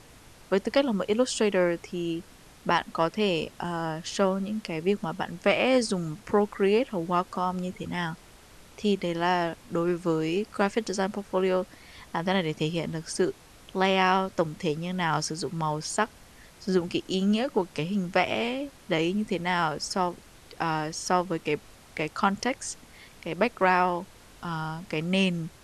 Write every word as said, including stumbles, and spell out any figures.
Với tư cách là một illustrator thì bạn có thể uh, show những cái việc mà bạn vẽ dùng Procreate hoặc Wacom như thế nào. Thì đấy là đối với graphic design portfolio, làm thế này để thể hiện được sự layout tổng thể như nào, sử dụng màu sắc, sử dụng cái ý nghĩa của cái hình vẽ đấy như thế nào so, uh, so với cái, cái context, cái background, uh, cái nền